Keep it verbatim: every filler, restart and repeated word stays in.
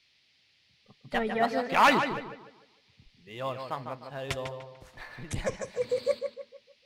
Ja, jag så... Vi har samlats här idag.